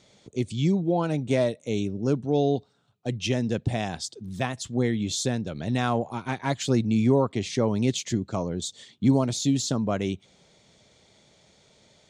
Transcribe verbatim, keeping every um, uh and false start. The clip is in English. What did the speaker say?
If you want to get a liberal agenda passed, that's where you send them. And now, I, actually, New York is showing its true colors. You want to sue somebody,